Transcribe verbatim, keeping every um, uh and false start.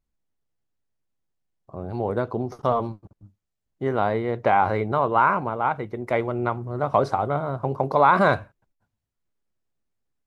Ờ, cái mùi đó cũng thơm. Với lại trà thì nó là lá, mà lá thì trên cây quanh năm, nó khỏi sợ nó không không có lá ha.